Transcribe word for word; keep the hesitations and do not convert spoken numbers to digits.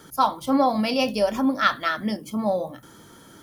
สองชั่วโมงไม่เรียกเยอะถ้ามึงอาบน้ำหนึ่งชั่วโมงอะ